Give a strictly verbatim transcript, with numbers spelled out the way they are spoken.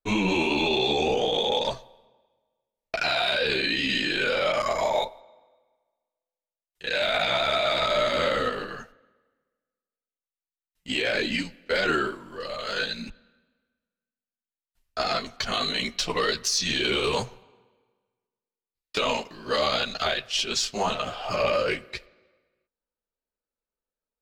Yeah, you better run. I'm coming towards you. Don't run, I just want a hug.